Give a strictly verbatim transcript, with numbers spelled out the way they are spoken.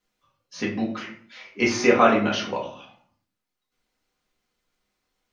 Ses boucles, et serra les mâchoires.